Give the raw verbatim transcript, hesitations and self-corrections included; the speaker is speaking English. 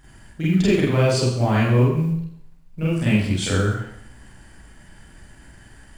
Will you take a glass of wine, Wotan? No, thank you, sir.